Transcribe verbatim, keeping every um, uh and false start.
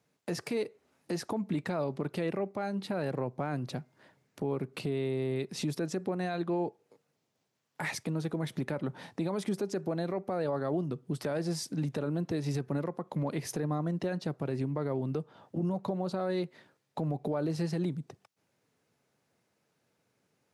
Es que es complicado porque hay ropa ancha de ropa ancha. Porque si usted se pone algo... Ah, es que no sé cómo explicarlo. Digamos que usted se pone ropa de vagabundo. Usted a veces, literalmente, si se pone ropa como extremadamente ancha, parece un vagabundo. Uno, ¿cómo sabe como cuál es ese límite?